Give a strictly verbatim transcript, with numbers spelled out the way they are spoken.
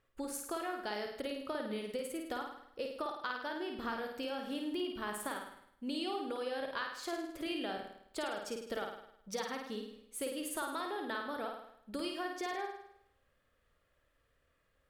ପୁଷ୍କର ଗାୟତ୍ରୀଙ୍କ ନିର୍ଦ୍ଦେଶିତ ଏକ ଆଗାମୀ ଭାରତୀୟ ହିନ୍ଦୀ ଭାଷା ନିଓ ନୋୟର ଆକ୍ସନ୍ ଥ୍ରିଲର ଚଳଚ୍ଚିତ୍ର, ଯାହାକି ସେହି ସମାନ ନାମର ଦୁଇ ହଜାର